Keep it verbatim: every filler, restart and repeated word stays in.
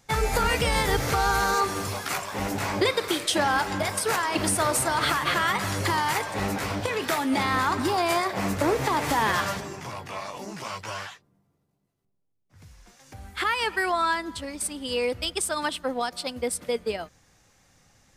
Unforgettable. Let the beat drop, that's right. Keep it so, so hot, hot, hot. Here we go now, yeah. Boom, papa. Hi everyone, Jersey here. Thank you so much for watching this video.